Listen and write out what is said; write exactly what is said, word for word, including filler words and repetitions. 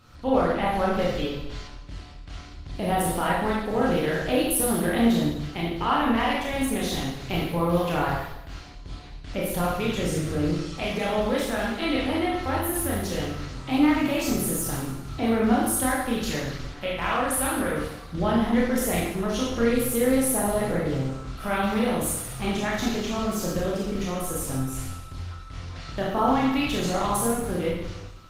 Ford F one fifty. It has a five point four liter eight-cylinder engine, an automatic transmission, and four-wheel drive. Its top features include a double wishbone independent front suspension, a navigation system, a remote start feature, a power sunroof, one hundred percent commercial-free Sirius satellite radio, chrome wheels, and traction control and stability control systems. The following features are also included: